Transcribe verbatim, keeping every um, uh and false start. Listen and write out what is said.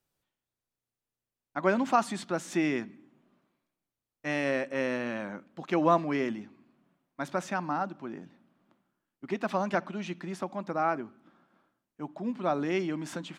Agora, eu não faço isso para ser, é, é, porque eu amo Ele, mas para ser amado por Ele. O que ele está falando é que a cruz de Cristo é o contrário. Eu cumpro a lei, eu me santifico